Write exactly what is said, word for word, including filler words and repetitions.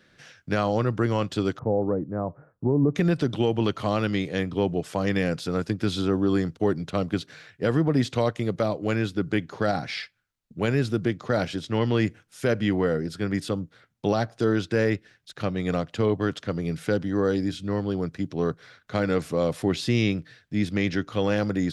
Now, I want to bring on to the call right now. We're looking at the global economy and global finance, and I think this is a really important time because everybody's talking about when is the big crash. When is the big crash? It's normally February. It's going to be some Black Thursday. It's coming in October. It's coming in February. These are normally when people are kind of uh, foreseeing these major calamities.